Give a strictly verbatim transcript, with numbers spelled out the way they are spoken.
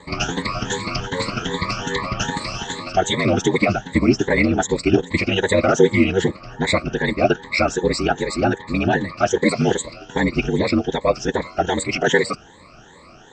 Спортивные новости уикенда. Фигуристы проверили московский лед. Впечатления Татьяны Тарасовой и Ирины Жук. На шахматных олимпиадах шансы у россиян и россиянок минимальные, а сюрпризов множество. Памятник Льву Яшину утопал в цветах. Когда москвичи прощались со...